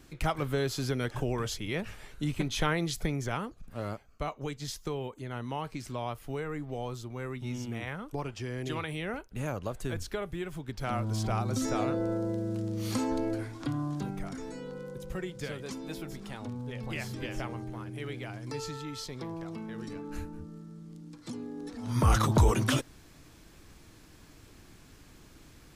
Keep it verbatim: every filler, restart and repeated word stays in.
a couple of verses and a chorus here. You can change things up. All right. But we just thought, you know, Mikey's life, where he was and where he is mm, now. What a journey. Do you want to hear it? Yeah, I'd love to. It's got a beautiful guitar at the start. Let's start it. Okay. It's pretty deep. So this, this would be Callum. Yeah, yeah, yeah. Callum playing. Here we go. And this is you singing, Callum. Here we go. Michael Gordon.